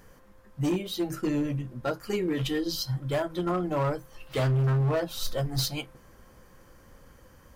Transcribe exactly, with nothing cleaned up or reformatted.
These include Buckley Ridges, Dandenong North, Dandenong West, and the Saint